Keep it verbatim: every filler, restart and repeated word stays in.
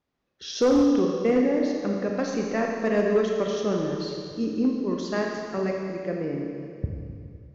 Són torpedes amb capacitat per a dues persones i impulsats elèctricament.